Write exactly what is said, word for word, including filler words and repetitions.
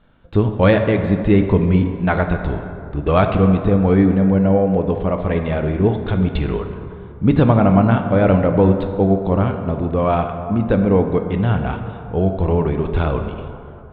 tu oya exit ya ikumi na gatatu thutha wa kilomita ĩmwe wĩune mwena wa ũmotho barabara-inĩ ya Ruiru Kamiti Road. Mita magana mana oya roundabout ũgũkora na thutha wa mita mĩrongo ĩnana ũgũkorwo Ruiru town.